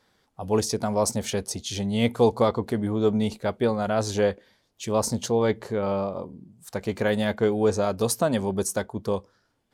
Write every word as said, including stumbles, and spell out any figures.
a boli ste tam vlastne všetci. Čiže niekoľko ako keby hudobných kapiel naraz, že či vlastne človek v takej krajine ako je ú es á dostane vôbec takúto